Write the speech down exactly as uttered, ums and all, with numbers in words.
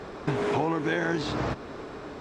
Polar bears.